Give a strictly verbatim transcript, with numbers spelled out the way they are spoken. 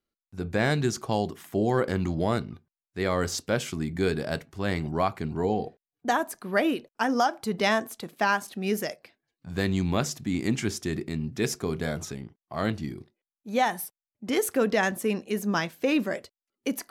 The band is called Four and One. They are especially good at playing rock and roll. That's great. I love to dance to fast music. Then you must be interested in disco dancing, aren't you? Yes, disco dancing is my favorite. It's